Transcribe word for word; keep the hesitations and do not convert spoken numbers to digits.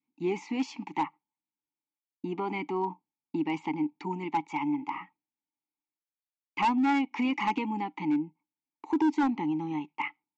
예수의 신부다. 이번에도 이발사는 돈을 받지 않는다. 다음날 그의 가게 문 앞에는 포도주 한 병이 놓여 있다.